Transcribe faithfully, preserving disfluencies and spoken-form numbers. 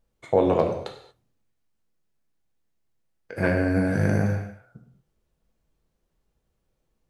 صح ولا غلط؟ آه